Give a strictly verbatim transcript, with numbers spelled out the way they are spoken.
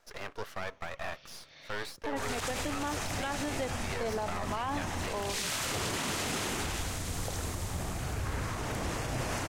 is amplified by X. First, there were más clases de, de la mamá o